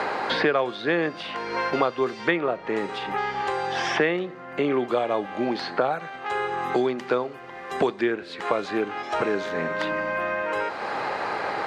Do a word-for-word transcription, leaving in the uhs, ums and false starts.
ser ausente, uma dor bem latente, sem em lugar algum estar, ou então poder se fazer presente.